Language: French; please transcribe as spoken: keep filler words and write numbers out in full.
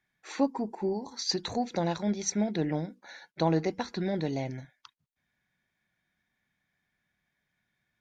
Faucoucourt se trouve dans l'arrondissement de Laon, dans le département de l'Aisne.